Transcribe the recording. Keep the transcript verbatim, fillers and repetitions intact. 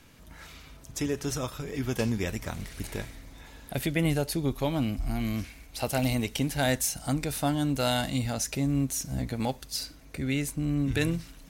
Erzähl etwas auch über deinen Werdegang, bitte. Wie bin ich dazu gekommen? Es hat eigentlich in der Kindheit angefangen, da ich als Kind gemobbt gewesen bin.